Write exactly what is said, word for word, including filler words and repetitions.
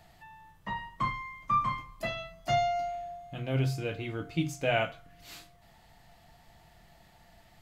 And notice that he repeats that